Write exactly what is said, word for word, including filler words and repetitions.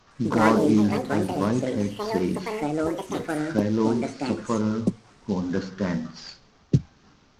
God is advised says, fellow sufferer who understands.